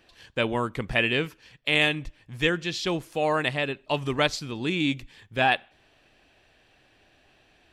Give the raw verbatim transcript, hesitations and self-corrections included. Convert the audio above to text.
that weren't competitive, and they're just so far and ahead of the rest of the league that